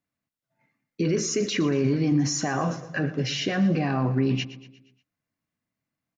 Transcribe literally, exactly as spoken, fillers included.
It is situated in the south of the Chiemgau region.